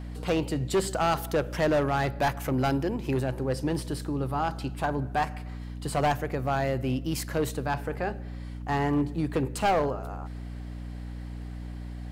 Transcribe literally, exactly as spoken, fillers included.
painted just after Preller arrived back from London. He was at the Westminster School of Art. He travelled back to South Africa via the east coast of Africa, and you can tell uh,